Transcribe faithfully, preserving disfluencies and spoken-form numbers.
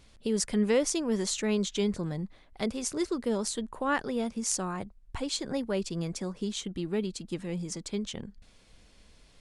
He was conversing with a strange gentleman, and his little girl stood quietly at his side, patiently waiting until he should be ready to give her his attention.